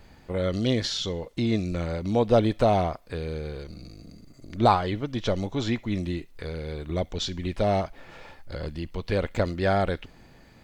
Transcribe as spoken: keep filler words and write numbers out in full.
messo in modalità eh, live, diciamo così, quindi eh, la possibilità eh, di poter cambiare